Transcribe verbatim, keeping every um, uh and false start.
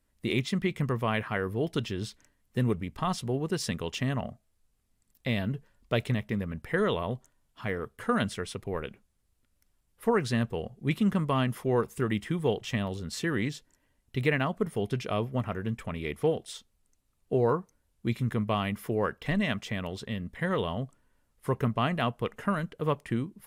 the H M P can provide higher voltages than would be possible with a single channel. And, by connecting them in parallel, higher currents are supported. For example, we can combine four thirty-two volt channels in series to get an output voltage of one hundred twenty-eight volts. Or, we can combine four ten amp channels in parallel for a combined output current of up to